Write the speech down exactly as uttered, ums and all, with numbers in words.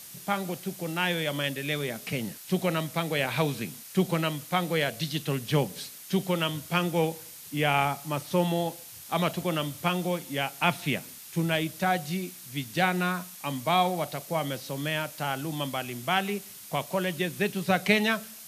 Mpango tuko nayo ya maendeleo ya Kenya. Tuko na mpango ya housing, tuko na mpango ya digital jobs, tuko na mpango ya masomo, ama tuko na mpango ya afya. Tunahitaji vijana ambao watakuwa wamesomea taaluma mbalimbali kwa colleges zetu za Kenya,